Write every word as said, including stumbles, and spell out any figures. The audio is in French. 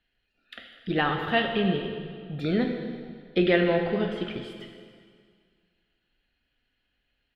Il a un frère aîné, Dean, également coureur cycliste.